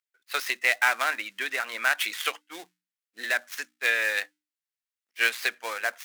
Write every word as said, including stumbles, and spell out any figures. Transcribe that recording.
Ça, c'était avant les deux derniers matchs et surtout la petite, euh, je sais pas, la petite